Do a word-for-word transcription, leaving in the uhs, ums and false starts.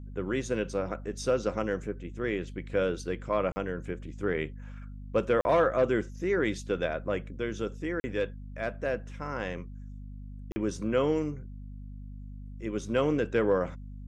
the reason it's a it says one hundred fifty-three is because they caught one hundred fifty-three. But there are other theories to that. Like there's a theory that at that time it was known it was known that there were